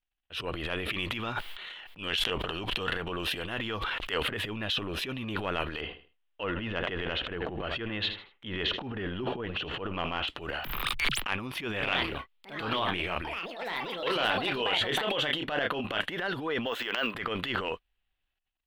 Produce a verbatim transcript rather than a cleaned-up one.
Suavidad definitiva. Nuestro producto revolucionario te ofrece una solución inigualable. Olvídate de las preocupaciones y descubre el lujo en su forma más pura. Anuncio de radio. Tono amigable. Hola amigos, estamos aquí para compartir algo emocionante contigo.